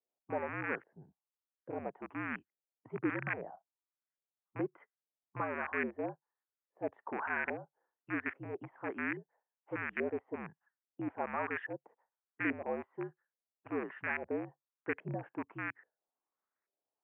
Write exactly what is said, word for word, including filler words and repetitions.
Melanie Wilson. Dramaturgie Sibylle Meyer. Mit Mayra Häuser, Satschko Hara, Josephine Israel, Henny Jörrissen, Eva Maurischat, Lynn Reusse, Joel Schnabel, Bettina Stucki